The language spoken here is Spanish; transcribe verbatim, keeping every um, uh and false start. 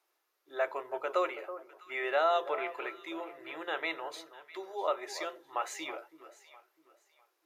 La convocatoria, liderada por el colectivo Ni Una Menos, tuvo adhesión masiva.